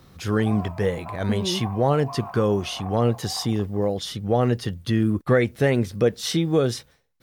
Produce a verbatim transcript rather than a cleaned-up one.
dreamed big. I mean, mm-hmm. she wanted to go. She wanted to see the world. She wanted to do great things, but she was